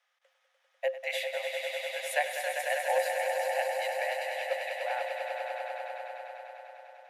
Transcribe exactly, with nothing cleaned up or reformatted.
Additionally, the Saxons and Austrians had the advantage of the ground.